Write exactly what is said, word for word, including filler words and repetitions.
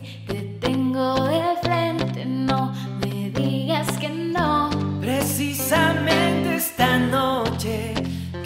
Te tengo de frente, no me digas que no. Precisamente esta noche